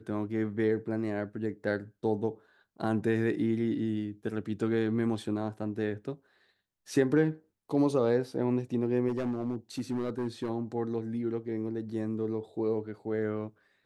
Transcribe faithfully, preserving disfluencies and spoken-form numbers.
tengo que ver, planear, proyectar todo antes de ir y, y te repito que me emociona bastante esto. Siempre, como sabes, es un destino que me llamó muchísimo la atención por los libros que vengo leyendo, los juegos que juego